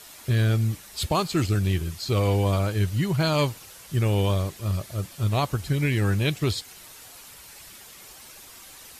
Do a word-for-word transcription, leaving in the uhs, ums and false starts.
and sponsors are needed. So uh, if you have, you know, uh, uh, an opportunity or an interest